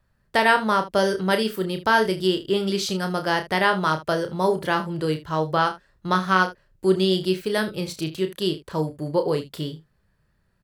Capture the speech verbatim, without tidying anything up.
ꯇꯔꯥꯃꯥꯄꯜ ꯃꯔꯤꯐꯨꯅꯤꯄꯥꯜꯗꯒꯤ ꯢꯪ ꯂꯤꯁꯤꯡ ꯑꯃꯒ ꯇꯔꯥꯃꯥꯄꯜ ꯃꯧꯗ꯭ꯔꯥꯍꯨꯝꯗꯣꯢ ꯐꯥꯎꯕ ꯃꯍꯥꯛ ꯄꯨꯅꯦꯒꯤ ꯐꯤꯜꯝ ꯏꯟꯁꯇꯤꯇ꯭ꯌꯨꯠꯀꯤ ꯊꯧꯄꯨꯕ ꯑꯣꯏꯈꯤ꯫